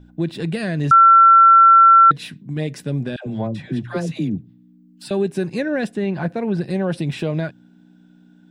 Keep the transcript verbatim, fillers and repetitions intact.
which again is which makes them then want to proceed. So it's an interesting, I thought it was an interesting show. Now,